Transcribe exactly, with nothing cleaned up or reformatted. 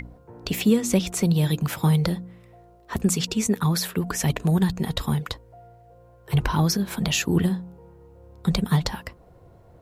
Die vier sechzehnjährigen Freunde hatten sich diesen Ausflug seit Monaten erträumt. Eine Pause von der Schule und dem Alltag.